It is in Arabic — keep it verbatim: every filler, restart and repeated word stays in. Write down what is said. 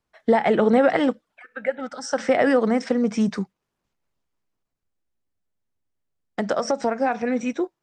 لا، الاغنيه بقى اللي بجد بتاثر فيها قوي اغنيه فيلم تيتو. انت اصلا اتفرجت على فيلم تيتو؟